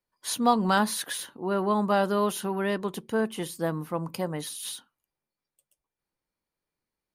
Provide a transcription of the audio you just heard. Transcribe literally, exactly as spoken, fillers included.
Smog masks were worn by those who were able to purchase them from chemists.